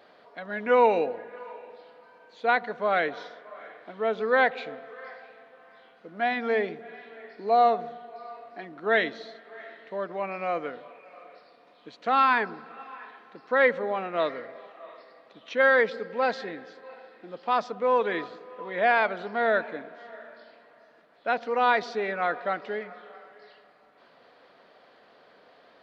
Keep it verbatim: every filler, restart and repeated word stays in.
and renewal, sacrifice, and resurrection, but mainly love and grace toward one another. It's time to pray for one another, to cherish the blessings and the possibilities that we have as Americans. That's what I see in our country.